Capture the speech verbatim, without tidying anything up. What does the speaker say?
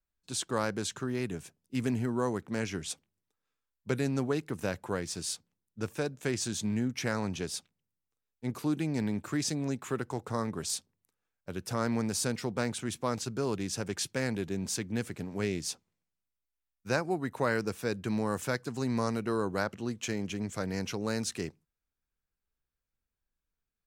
describe as creative, even heroic measures. But in the wake of that crisis, the Fed faces new challenges, including an increasingly critical Congress, at a time when the central bank's responsibilities have expanded in significant ways. That will require the Fed to more effectively monitor a rapidly changing financial landscape.